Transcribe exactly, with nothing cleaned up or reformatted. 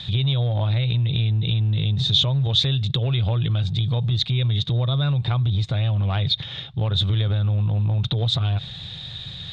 igen i år at have en, en, en, en sæson, hvor selv de dårlige hold, jamen, altså, de kan godt blive skære med de store. Der har været nogle kampe hister her undervejs, hvor der selvfølgelig har været nogle, nogle, nogle store sejre.